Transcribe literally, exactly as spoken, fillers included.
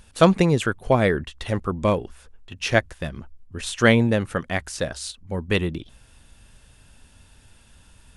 Something is required to temper both, to check them, restrain them from excess, morbidity.